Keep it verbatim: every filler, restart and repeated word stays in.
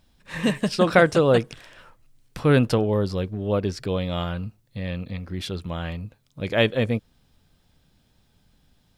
It's so hard to like put into words like what is going on in, in Grisha's mind. Like I, I think